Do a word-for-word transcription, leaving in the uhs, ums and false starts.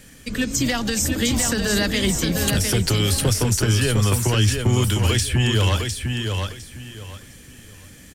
Avec le petit verre de spritz de l'apéritif. Cette soixante-seizième Foire Expo de Bressuire.